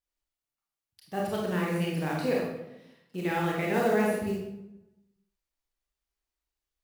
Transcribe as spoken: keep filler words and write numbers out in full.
That's what the magazine's about too. You know, like, I know the recipe